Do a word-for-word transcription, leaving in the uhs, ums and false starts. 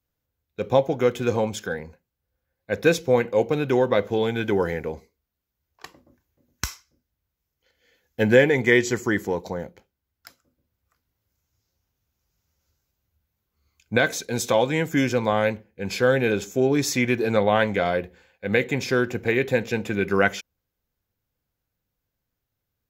The pump will go to the home screen. At this point, open the door by pulling the door handle. And then engage the free flow clamp. Next, install the infusion line, ensuring it is fully seated in the line guide and making sure to pay attention to the direction.